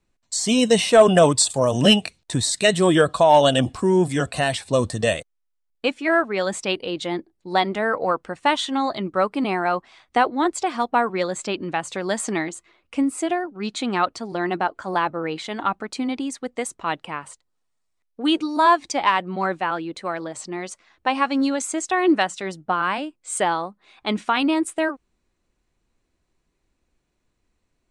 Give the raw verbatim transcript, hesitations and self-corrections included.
See the show notes for a link to schedule your call and improve your cash flow today. If you're a real estate agent, lender, or professional in Broken Arrow that wants to help our real estate investor listeners, consider reaching out to learn about collaboration opportunities with this podcast. We'd love to add more value to our listeners by having you assist our investors buy, sell, and finance their